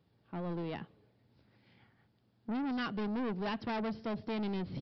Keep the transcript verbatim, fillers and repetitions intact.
Hallelujah. We will not be moved. That's why we're still standing as